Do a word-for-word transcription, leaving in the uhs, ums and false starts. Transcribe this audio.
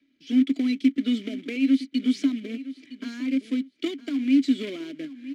junto com a equipe dos bombeiros e do SAMU. A área foi totalmente isolada.